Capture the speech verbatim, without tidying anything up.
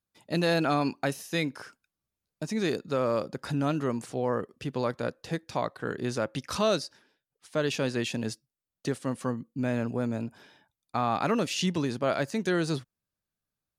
And then um, I think I think the, the the conundrum for people like that TikToker is that because fetishization is different for men and women, uh, I don't know if she believes, but I think there is this